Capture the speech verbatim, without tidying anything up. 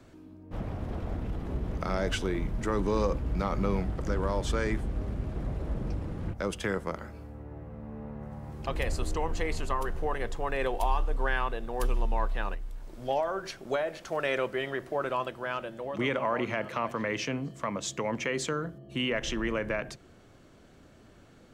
I actually drove up not knowing if they were all safe. That was terrifying. Okay, so storm chasers are reporting a tornado on the ground in northern Lamar County. Large wedge tornado being reported on the ground in northern. We had already had confirmation from a storm chaser. He actually relayed that